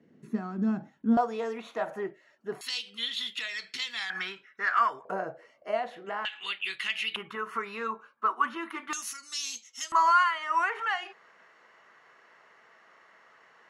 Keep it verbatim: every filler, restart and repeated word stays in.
found uh, and all the other stuff. The, the fake news is trying to pin on me. Uh, oh, uh, ask not what your country can do for you, but what you can do for me. Himalaya, where's my...